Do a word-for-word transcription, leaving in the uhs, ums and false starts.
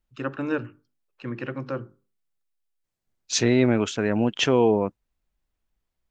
quiere aprender, que me quiera contar. Sí, me gustaría mucho